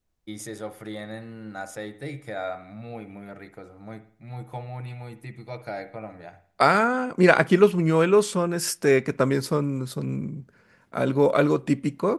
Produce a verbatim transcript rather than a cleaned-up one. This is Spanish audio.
y se sofríen en aceite y queda muy, muy rico. Es muy, muy común y muy típico acá de Colombia. Ah, mira, aquí los buñuelos son este, que también son, son algo, algo típico.